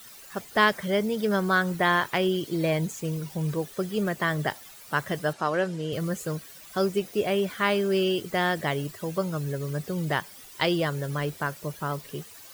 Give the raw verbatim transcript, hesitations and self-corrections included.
ꯍꯞꯇꯥ ꯈꯔꯅꯤꯒꯤ ꯃꯃꯥꯡꯗ ꯑꯩ ꯂꯦꯟꯁꯤꯡ ꯍꯣꯡꯗꯣꯛꯄꯒꯤ ꯃꯇꯥꯡꯗ ꯄꯥꯈꯠꯄ ꯐꯥꯎꯔꯝꯃꯤ ꯑꯃꯁꯨꯡ ꯍꯧꯖꯤꯛꯇꯤ ꯑꯩ ꯍꯥꯏꯋꯦꯗ ꯒꯥꯔꯤ ꯊꯧꯕ ꯉꯝꯂꯕ ꯃꯇꯨꯡꯗ ꯑꯩ ꯌꯥꯝꯅ ꯃꯥꯏ ꯄꯥꯛꯄ ꯐꯥꯎꯈꯤ꯫